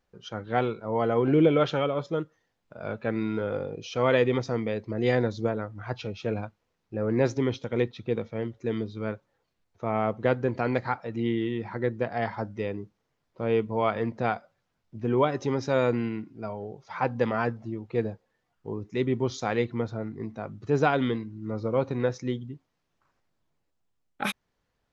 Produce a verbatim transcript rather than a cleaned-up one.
شغال، هو لو اللولا اللي هو شغال اصلا آه، كان آه، الشوارع دي مثلا بقت مليانه زباله ما حدش هيشيلها لو الناس دي ما اشتغلتش كده، فاهم، تلم الزباله. فبجد انت عندك حق، دي حاجه تضايق اي حد يعني. طيب هو انت دلوقتي مثلا لو في حد معدي وكده وتلاقيه بيبص عليك مثلا، انت بتزعل من نظرات الناس ليك دي؟